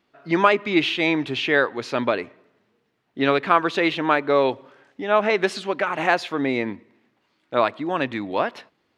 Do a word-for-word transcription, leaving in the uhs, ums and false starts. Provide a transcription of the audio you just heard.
you might be ashamed to share it with somebody. You know, the conversation might go, you know, hey, this is what God has for me. And they're like, you want to do what?